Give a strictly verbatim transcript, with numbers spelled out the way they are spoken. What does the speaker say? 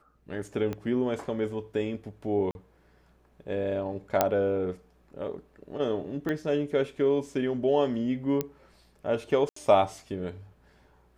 mais tranquilo, mas que ao mesmo tempo, pô, é um cara. Mano, um personagem que eu acho que eu seria um bom amigo, acho que é o Sasuke, velho.